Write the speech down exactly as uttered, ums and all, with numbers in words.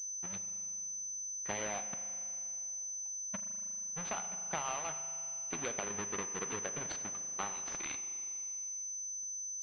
Kayak masa kalah tiga kali berturut-turut ya, tapi harus kalah sih.